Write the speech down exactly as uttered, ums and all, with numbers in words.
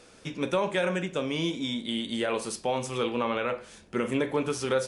Y me tengo que dar mérito a mí y, y, y a los sponsors de alguna manera, pero en fin de cuentas es gracias